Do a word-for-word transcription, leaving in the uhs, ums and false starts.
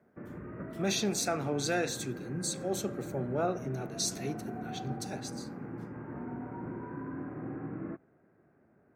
Mission San Jose students also perform well in other state and national tests.